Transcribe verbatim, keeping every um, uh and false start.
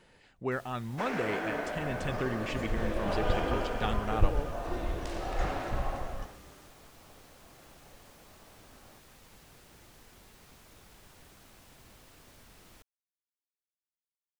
where on Monday at ten and ten thirty we should be hearing from Zabers head coach Don Granato.